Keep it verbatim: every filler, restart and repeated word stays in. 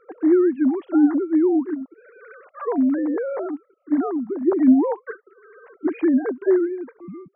spirit inside of the organ from the uh, you know, the hidden rock machine that there is.